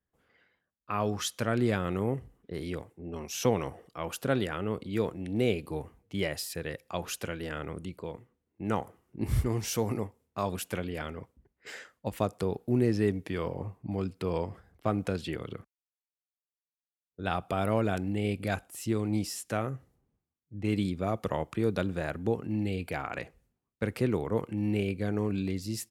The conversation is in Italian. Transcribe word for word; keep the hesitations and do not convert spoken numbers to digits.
Australiano e io non sono australiano, io nego di essere australiano, dico: "No, non sono australiano." Ho fatto un esempio molto fantasioso. La parola negazionista deriva proprio dal verbo negare, perché loro negano l'esis